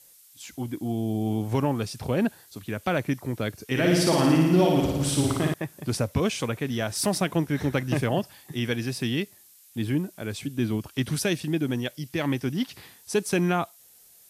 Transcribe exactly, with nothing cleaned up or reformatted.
Au, au volant de la Citroën, sauf qu'il n'a pas la clé de contact. Et là, il sort un énorme trousseau de sa poche sur laquelle il y a cent cinquante clés de contact différentes et il va les essayer les unes à la suite des autres. Et tout ça est filmé de manière hyper méthodique. Cette scène-là,